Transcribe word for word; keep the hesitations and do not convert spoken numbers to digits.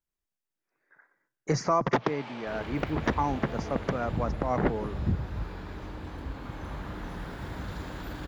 A Softpedia review found the software was powerful.